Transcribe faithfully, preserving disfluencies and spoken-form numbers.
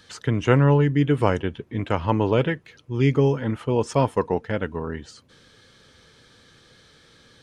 Texts can generally be divided into homiletic, legal, and philosophical categories.